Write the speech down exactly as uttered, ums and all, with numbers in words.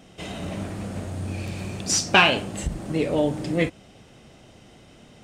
Spite, the old witch.